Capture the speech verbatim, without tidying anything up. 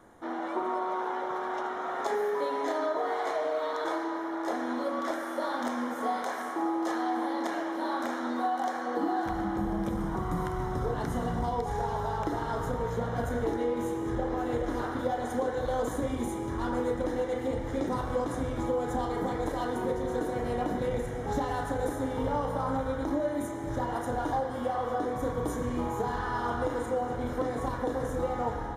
I'm in the Dominican, big pop your teams, doing target practice, all these bitches just ain't in a place. Shout out to the C E O, five hundred degrees. Shout out to the O B Os, let me take the teams out. Niggas wanna be friends, how coincidental.